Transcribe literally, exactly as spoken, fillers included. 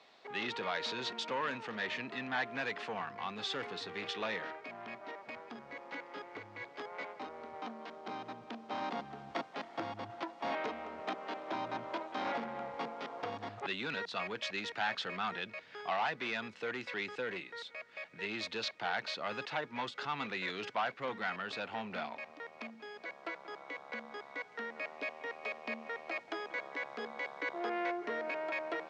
These devices store information in magnetic form on the surface of each layer. The units on which these packs are mounted are I B M thirty-three thirties. These disk packs are the type most commonly used by programmers at Holmdel.